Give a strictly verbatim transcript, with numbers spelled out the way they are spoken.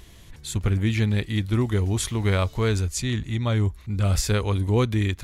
su predviđene i druge usluge, a koje za cilj imaju da se odgodi